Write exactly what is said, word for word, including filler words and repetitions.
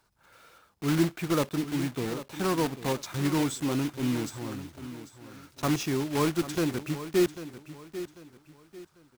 올림픽을 앞둔 우리도 테러로부터 자유로울 수만은 없는 상황입니다. 잠시 후 월드 트렌드 빅데이터